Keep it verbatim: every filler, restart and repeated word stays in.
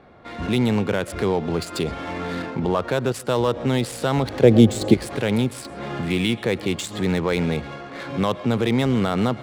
Ленинградской области. Блокада стала одной из самых трагических страниц Великой Отечественной войны, но одновременно она